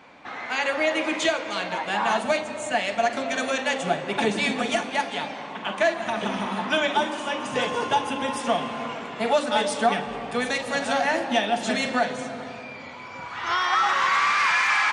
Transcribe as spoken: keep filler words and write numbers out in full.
I had a really good joke lined up then. I was waiting to say it, but I couldn't get a word edgeway because you were yap, yap, yap. Okay? Louis, I would just like to say, that's a bit strong. It was a bit uh, strong. Yeah. Do we make friends right here? Yeah, let's Should we embrace?